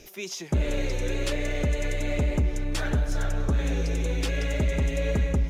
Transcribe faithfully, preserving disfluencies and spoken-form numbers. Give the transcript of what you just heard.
feature. Hey, got no time to wait.